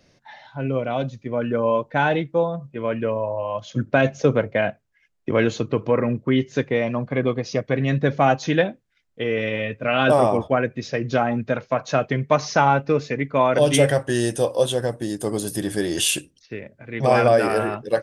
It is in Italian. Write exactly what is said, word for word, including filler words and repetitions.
Allora, oggi ti voglio carico, ti voglio sul pezzo perché ti voglio sottoporre un quiz che non credo che sia per niente facile e tra l'altro col Ah, quale ti sei già interfacciato in passato, se ho già ricordi. capito, ho già capito a cosa ti riferisci. Sì, Vai, vai, ri- riguarda